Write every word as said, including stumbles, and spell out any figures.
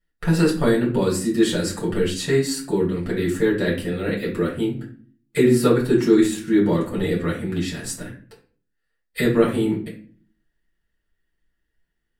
پس از پایان بازدیدش از کوپرچیس، گوردون پلیفر در کنار ابراهیم، الیزابت و جویس روی بالکن ابراهیم نشستند. ابراهیم